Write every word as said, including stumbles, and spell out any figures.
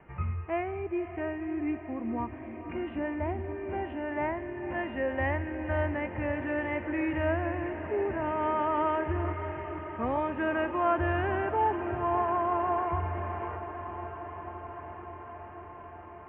Et dites-lui pour moi que je l'aime, je l'aime, je l'aime, mais que je n'ai plus de courage quand je le vois devant moi.